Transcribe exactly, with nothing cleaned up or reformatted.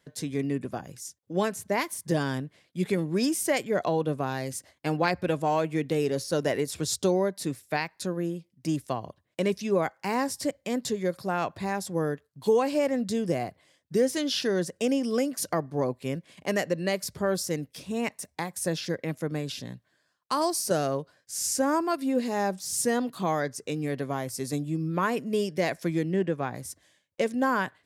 to your new device. Once that's done, you can reset your old device and wipe it of all your data so that it's restored to factory default. And if you are asked to enter your cloud password, go ahead and do that. This ensures any links are broken and that the next person can't access your information. Also, some of you have SIM cards in your devices and you might need that for your new device. If not,